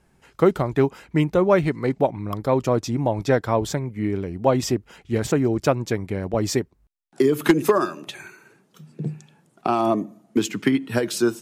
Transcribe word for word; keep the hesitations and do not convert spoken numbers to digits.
佢強調，面對威脅，美國唔能夠再指望只係靠聲譽嚟威懾，而係需要真正嘅威懾。If confirmed, um, Mister Pete Hegseth